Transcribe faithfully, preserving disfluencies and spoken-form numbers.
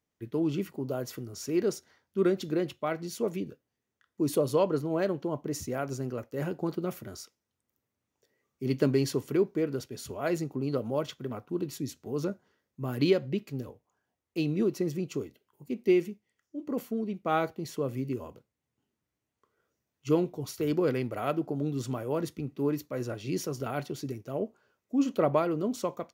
enfrentou dificuldades financeiras durante grande parte de sua vida, pois suas obras não eram tão apreciadas na Inglaterra quanto na França. Ele também sofreu perdas pessoais, incluindo a morte prematura de sua esposa, Maria Bicknell, em mil oitocentos e vinte e oito, o que teve um profundo impacto em sua vida e obra. John Constable é lembrado como um dos maiores pintores paisagistas da arte ocidental, cujo trabalho não só captou